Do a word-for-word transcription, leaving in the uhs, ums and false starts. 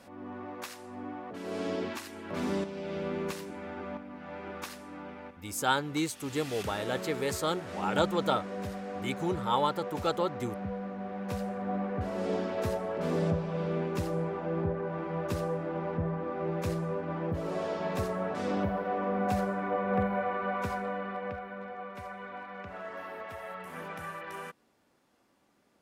दिसान दीस तुजें मोबायलाचें वेसन वाडत वता, देखून हांव आतां तुका तो दिवं